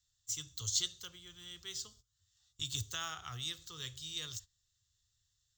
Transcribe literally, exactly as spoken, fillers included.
ciento ochenta millones de pesos y que está abierto de aquí al